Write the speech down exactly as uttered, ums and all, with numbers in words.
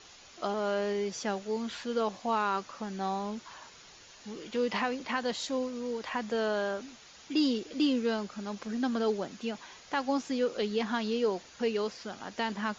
呃，小公司的话，可能不就是它它的收入，它的利利润可能不是那么的稳定。大公司有呃银行也有亏有损了，但它